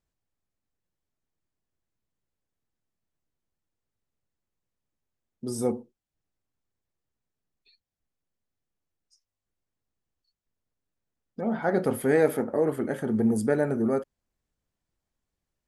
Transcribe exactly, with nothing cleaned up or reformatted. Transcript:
بالظبط. هو حاجة ترفيهية في الأول وفي الآخر بالنسبة لي أنا دلوقتي.